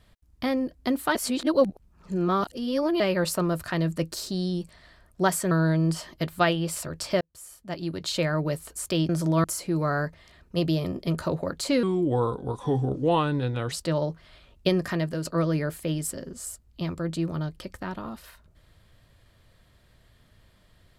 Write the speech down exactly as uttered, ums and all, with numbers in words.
And and finally, you want to say are some of kind of the key lesson learned advice or tips that you would share with state learners who are maybe in, in cohort two or, or cohort one and are still in kind of those earlier phases. Amber, do you want to kick that off?